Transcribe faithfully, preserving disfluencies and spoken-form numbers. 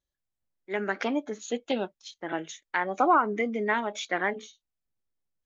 لما كانت الست ما بتشتغلش. انا طبعا ضد انها ما تشتغلش،